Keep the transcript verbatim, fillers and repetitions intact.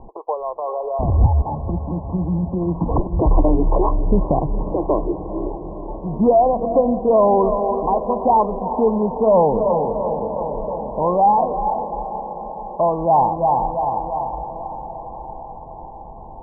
Por la tabla ya. Get up control. I put out to kill your soul. Alright? Alright.